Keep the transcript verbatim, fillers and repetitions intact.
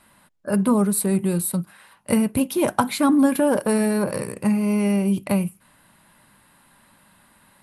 E, Doğru söylüyorsun. E, Peki akşamları e, e, e,